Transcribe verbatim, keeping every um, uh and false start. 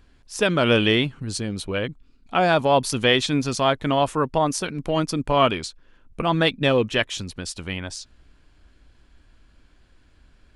Similarly, resumes Wig, I have observations as I can offer upon certain points and parties, but I'll make no objections, Mister Venus.